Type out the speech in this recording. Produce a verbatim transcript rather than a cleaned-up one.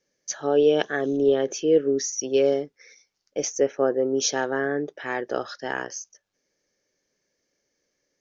های امنیتی روسیه استفاده میشوند پرداخته است.